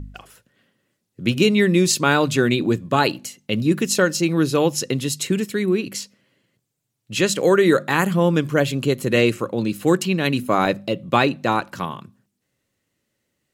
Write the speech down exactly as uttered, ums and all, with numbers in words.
Begin your new smile journey with Byte, and you could start seeing results in just two to three weeks. Just order your at-home impression kit today for only fourteen ninety-five at byte dot com.